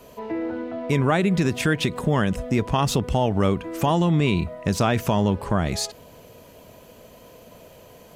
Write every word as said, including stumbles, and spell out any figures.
In writing to the church at Corinth, the Apostle Paul wrote, "Follow me as I follow Christ."